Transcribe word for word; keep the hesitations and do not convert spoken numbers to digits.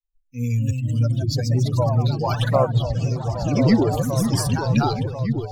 And if you went up to Saint Louis Cardinals, watch Cardinals, you were, you were, you were,